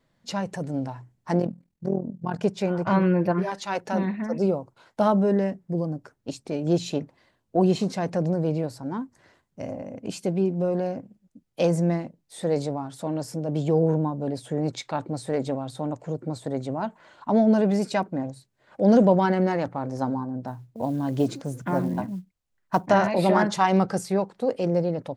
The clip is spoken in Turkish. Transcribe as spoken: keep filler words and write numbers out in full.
çay tadında. Hani bu market çayındaki Anladım. siyah çay Hı ta- hı. tadı yok. Daha böyle bulanık, işte yeşil. O yeşil çay tadını veriyor sana. Ee, işte bir böyle ezme süreci var. Sonrasında bir yoğurma, böyle suyunu çıkartma süreci var. Sonra kurutma süreci var. Ama onları biz hiç yapmıyoruz. Onları babaannemler yapardı zamanında. Onlar genç kızlıklarında. Anlıyorum. Hatta Aa, o şu zaman an çay makası yoktu. Elleriyle